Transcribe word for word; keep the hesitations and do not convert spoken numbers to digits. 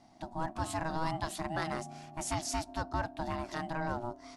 Tu cuerpo se rodó en dos hermanas es el sexto corto de Alejandro Lobo.